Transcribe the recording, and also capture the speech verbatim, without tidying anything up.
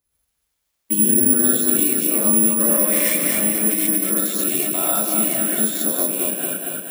The University is the only Croatian language university on campus of Slovenia.